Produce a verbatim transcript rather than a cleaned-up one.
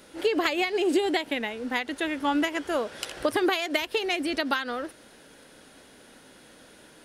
কি ভাইয়া নিজেও দেখে নাই, ভাইয়াটা চোখে কম দেখে তো, প্রথম ভাইয়া দেখেই নাই যে এটা বানর।